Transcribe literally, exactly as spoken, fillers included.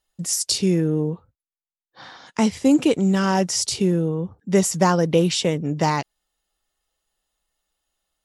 to, I think it nods to this validation that